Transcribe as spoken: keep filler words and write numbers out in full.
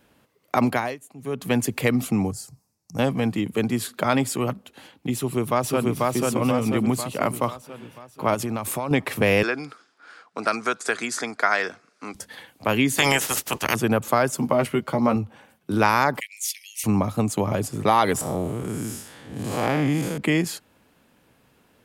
am geilsten wird, wenn sie kämpfen muss. Ne, wenn die, wenn die es gar nicht so hat, nicht so viel Wasser, viel Wasser, viel Sonne, und die muss sich einfach Wasser, Wasser, quasi nach vorne quälen, und dann wird der Riesling geil. Und bei Riesling ist es total, also in der Pfalz zum Beispiel kann man Lagensaufen machen, so heißt es, Lages. Gehst